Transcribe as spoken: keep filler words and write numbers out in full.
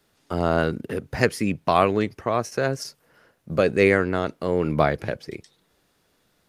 uh, Pepsi bottling process, but they are not owned by Pepsi.